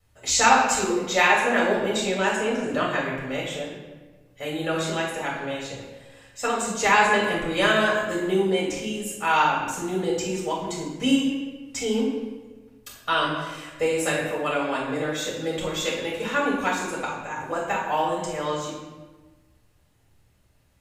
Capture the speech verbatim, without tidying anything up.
Shout out to Jasmine. I won't mention your last name because I don't have your permission. And you know she likes to have permission. Shout out to Jasmine and Brianna, the new mentees. Um, some new mentees. Welcome to the team. Um, they decided for one-on-one mentorship, mentorship. And if you have any questions about that, what that all entails, you